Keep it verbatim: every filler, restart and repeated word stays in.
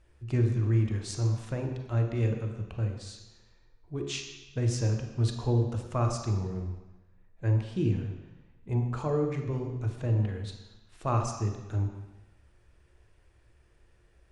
give the reader some faint idea of the place, which, they said, was called the fasting room, and here incorrigible offenders fasted and